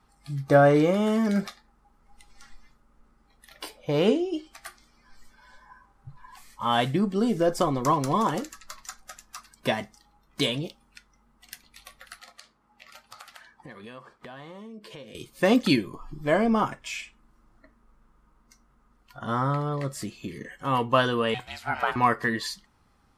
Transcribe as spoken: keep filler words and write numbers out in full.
Diane K? I do believe that's on the wrong line. God dang it. There we go. Diane K. Thank you very much. Uh, let's see here. Oh, by the way, these were my markers